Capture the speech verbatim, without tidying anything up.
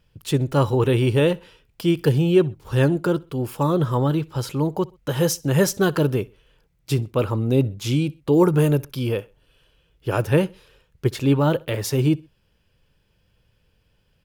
चिंता हो रही है कि कहीं ये भयंकर तूफ़ान हमारी फसलों को तहस नहस न कर दे जिन पर हमने जी तोड़ मेहनत की है। याद है पिछली बार ऐसे ही